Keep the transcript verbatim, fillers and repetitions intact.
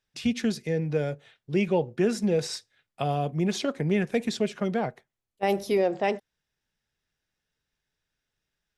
teachers in the legal business, uh, Mina Sirkin. Mina, thank you so much for coming back. Thank you, and thank you.